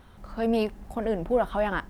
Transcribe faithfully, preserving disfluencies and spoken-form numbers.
เคยมีคนอื่นพูดกับเขายังอะ